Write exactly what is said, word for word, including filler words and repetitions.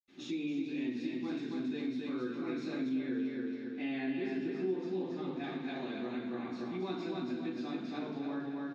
scenes and sequences and things for twenty-seven years. And this is a cool, cool compact L I brought across. If you want someone that fits on the title board,